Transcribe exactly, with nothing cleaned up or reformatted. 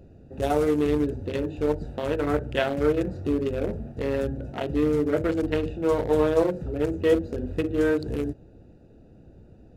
Gallery name is Dan Schultz Fine Art Gallery and Studio, and I do representational oils, landscapes, and figures in